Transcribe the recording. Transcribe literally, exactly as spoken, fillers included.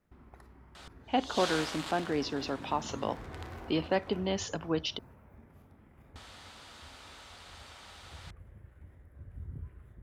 Headquarters and fundraisers are possible, the effectiveness of which